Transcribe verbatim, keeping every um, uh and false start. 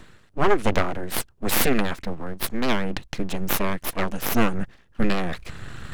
One of the daughters was soon afterwards married to Jim Sack's eldest son, Huneric.